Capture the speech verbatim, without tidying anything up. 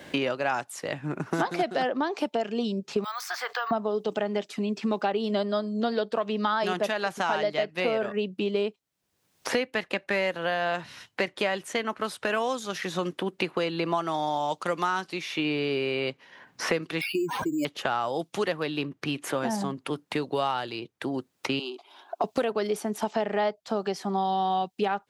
Io, grazie. Ma anche per, ma anche per l'intimo. Non so se tu hai mai voluto prenderti un intimo carino e non, non lo trovi mai. Non c'è la saglia, le tette è vero. Orribili. Sì, perché per, per chi ha il seno prosperoso ci sono tutti quelli monocromatici semplicissimi e ciao, oppure quelli in pizzo che eh. sono tutti uguali, tutti. Oppure quelli senza ferretto che sono piatti